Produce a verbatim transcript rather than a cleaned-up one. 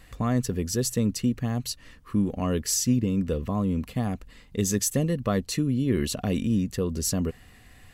Compliance of existing T PAPs who are exceeding the volume cap is extended by two years, that is till December